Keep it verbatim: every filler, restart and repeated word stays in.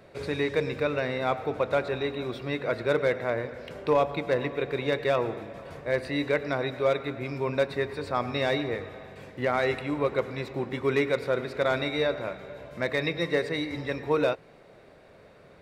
से लेकर निकल रहे हैं, आपको पता चले कि उसमें एक अजगर बैठा है, तो आपकी पहली प्रक्रिया क्या होगी? ऐसी ही घटना हरिद्वार के भीमगोंडा क्षेत्र से सामने आई है। यहाँ एक युवक अपनी स्कूटी को लेकर सर्विस कराने गया था। मैकेनिक ने जैसे ही इंजन खोला